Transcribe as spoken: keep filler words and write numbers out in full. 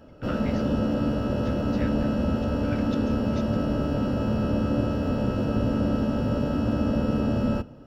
그래서 존재한다는 걸 좀 가르쳐주고 싶다.